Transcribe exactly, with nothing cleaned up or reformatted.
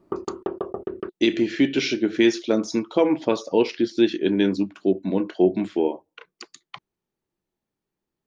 Epiphytische Gefäßpflanzen kommen fast ausschließlich in den Subtropen und Tropen vor.